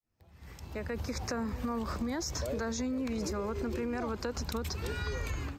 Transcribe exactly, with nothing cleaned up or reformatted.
Я каких-то новых мест даже и не видела. Вот, например, вот этот вот